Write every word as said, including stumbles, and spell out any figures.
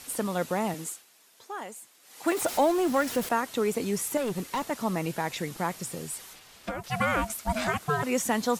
similar brands. Plus, Quince only works with factories that use safe and ethical manufacturing practices. Pack your bags with high-quality essentials